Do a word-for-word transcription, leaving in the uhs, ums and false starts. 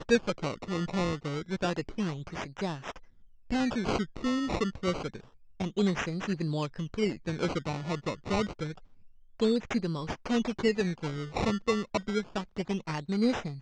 difficult to interrogate without appearing to suggest. Tantra's supreme simplicity, an innocence even more complete than Isabel had yet judged it, gave to the most tentative inquiry something of the effect of an admonition.